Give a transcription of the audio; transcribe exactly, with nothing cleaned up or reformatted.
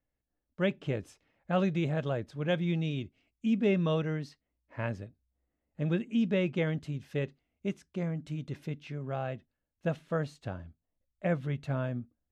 Brake kits, L E D headlights, whatever you need, eBay Motors has it. And with eBay Guaranteed Fit, it's guaranteed to fit your ride the first time, every time,